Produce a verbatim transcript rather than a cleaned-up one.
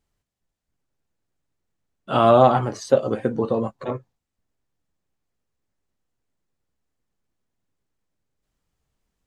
اه، احمد السقا بحبه طبعا. كم.